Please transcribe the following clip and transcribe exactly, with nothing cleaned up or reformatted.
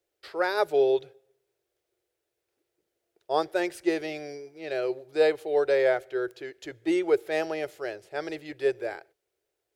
traveled on Thanksgiving, you know, day before, day after, to, to be with family and friends. How many of you did that?